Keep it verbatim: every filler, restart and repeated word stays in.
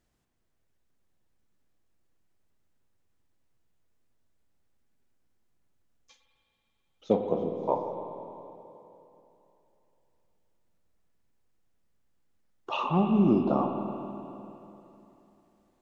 そっかそっか。パンダ。